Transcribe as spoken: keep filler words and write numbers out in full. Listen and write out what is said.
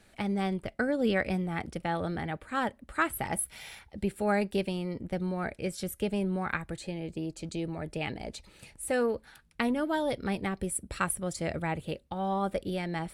And then the earlier in that developmental pro- process, before giving the more, is just giving more opportunity to do more damage. So I know while it might not be possible to eradicate all the E M F